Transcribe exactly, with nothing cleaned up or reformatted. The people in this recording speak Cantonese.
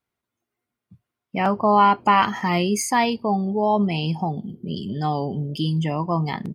有個亞伯喺西貢窩美紅棉路唔見左個銀包